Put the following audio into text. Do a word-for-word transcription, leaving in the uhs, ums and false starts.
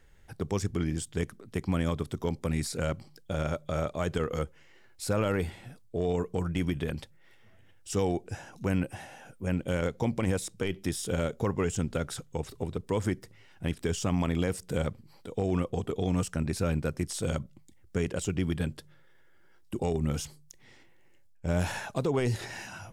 the possibilities to take, take money out of the companies, uh, uh, uh, either a salary or or dividend. So when when a company has paid this uh, corporation tax of, of the profit, and if there's some money left, uh, the owner or the owners can decide that it's uh, paid as a dividend to owners. Uh, other way,